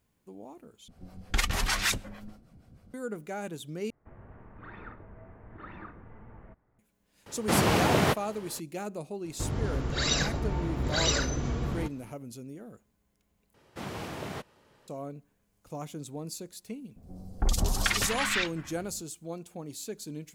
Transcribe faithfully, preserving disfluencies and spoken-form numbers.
the waters. The Spirit of God has made. So we see God the Father, we see God the Holy Spirit actively involved in creating the heavens and the earth. It's on Colossians one sixteen. This is also in Genesis one twenty-six, an interesting